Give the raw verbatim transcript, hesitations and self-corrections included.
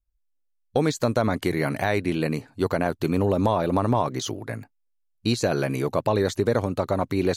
Omistan tämän kirjan äidilleni, joka näytti minulle maailman maagisuuden. Isälleni, joka paljasti verhon takana piilleen